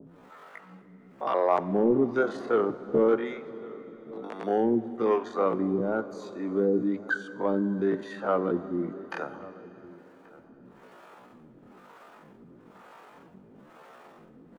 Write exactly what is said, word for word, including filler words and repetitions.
A l'amur de Sertori, molts dels aliats ibèrics van deixar la lluita.